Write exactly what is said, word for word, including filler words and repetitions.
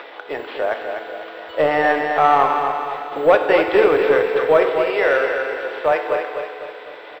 insect. And um, what they do is they're twice a year cycling.